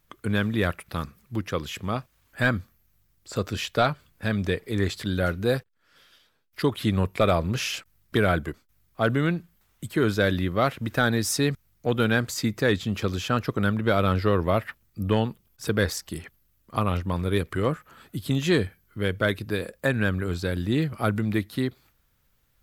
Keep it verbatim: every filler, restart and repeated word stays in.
önemli yer tutan bu çalışma hem satışta hem de eleştirilerde çok iyi notlar almış bir albüm. Albümün iki özelliği var. Bir tanesi o dönem C T I için çalışan çok önemli bir aranjör var. Don Sebesky aranjmanları yapıyor. İkinci ve belki de en önemli özelliği albümdeki